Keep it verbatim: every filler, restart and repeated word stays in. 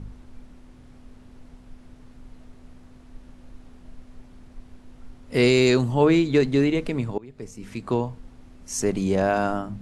Eh, un hobby, yo, yo diría que mi hobby específico sería